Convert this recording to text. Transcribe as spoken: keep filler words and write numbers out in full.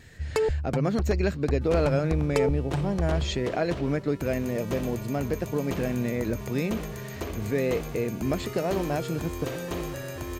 אבל מה שאני רוצה להגיד לך בגדול על הרעיון עם אמיר אוחנה, שא' הוא באמת לא התראיין הרבה מאוד זמן, בטח הוא לא מתראיין לפרינט, ומה שקרה לו מאז שהוא נכנס